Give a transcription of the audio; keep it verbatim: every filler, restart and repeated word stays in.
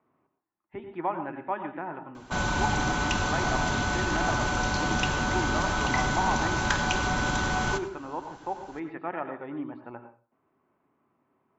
Heiki Valneri palju tähelepanu saanud väidab, et sel nädalal maha mängis, kujutanud otsest ohtu veise karjale ega inimestele.